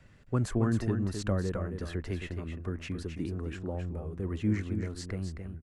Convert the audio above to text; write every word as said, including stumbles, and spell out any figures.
Once Warrenton was started on a dissertation on the virtues of the English longbow, there was usually no staying him.